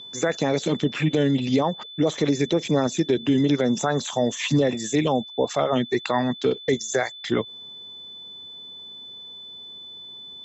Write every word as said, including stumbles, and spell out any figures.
disant qu'il en reste un peu plus d'un million. Lorsque les états financiers de deux mille vingt-cinq seront finalisés, là, on pourra faire un décompte exact, là.